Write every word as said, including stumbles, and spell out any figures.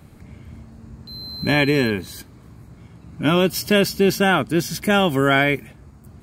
That is. Now let's test this out. This is Calvarite.